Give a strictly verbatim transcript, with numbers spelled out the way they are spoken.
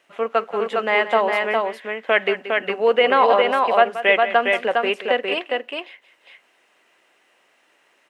का घोल जो बनाया था उसमें उसमें थोड़ा डिबो देना और उसके बाद ब्रेड क्रम्स लपेट करके करके